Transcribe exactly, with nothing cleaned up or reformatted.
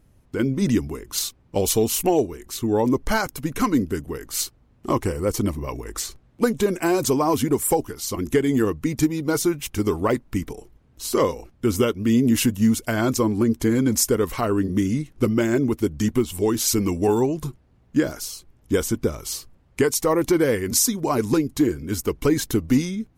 Then medium wigs. Also small wigs who are on the path to becoming big wigs. Okay, that's enough about wigs. LinkedIn Ads allows you to focus on getting your B two B message to the right people. So, does that mean you should use ads on LinkedIn instead of hiring me, the man with the deepest voice in the world? Yes. Yes, it does. Get started today and see why LinkedIn is the place to be